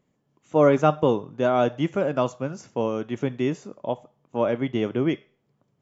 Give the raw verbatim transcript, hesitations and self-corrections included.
For example there are different announcements for different days of for every day of the week